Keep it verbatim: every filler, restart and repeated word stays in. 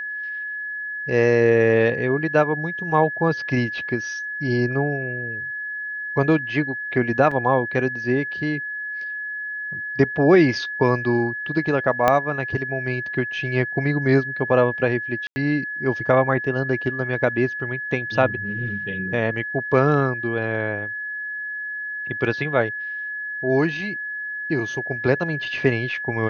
É, eu lidava muito mal com as críticas e não, quando eu digo que eu lidava mal, eu quero dizer que depois, quando tudo aquilo acabava, naquele momento que eu tinha comigo mesmo, que eu parava para refletir, eu ficava martelando aquilo na minha cabeça por muito tempo, sabe? Uhum, entendo. É, me culpando, é, e por assim vai. Hoje eu sou completamente diferente, como eu